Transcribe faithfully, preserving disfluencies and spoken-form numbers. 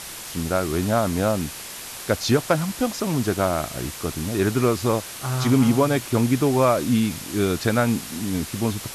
있습니다. 왜냐하면 그러니까 지역 간 형평성 문제가 있거든요. 예를 들어서 아. 지금 이번에 경기도가 이 재난 기본소득